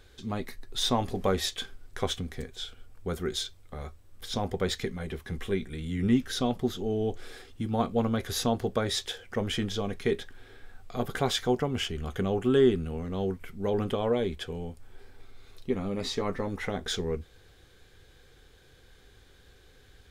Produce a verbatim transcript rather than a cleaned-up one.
make sample-based custom kits, whether it's a sample-based kit made of completely unique samples, or you might want to make a sample-based drum machine designer kit of a classic old drum machine, like an old Linn or an old Roland R eight, or you know, an S C I drum tracks, or a